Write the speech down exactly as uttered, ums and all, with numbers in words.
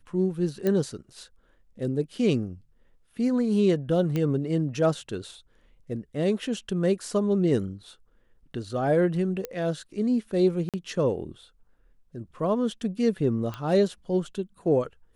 prove his innocence, and the king, feeling he had done him an injustice, and anxious to make some amends, desired him to ask any favor he chose, and promised to give him the highest post at court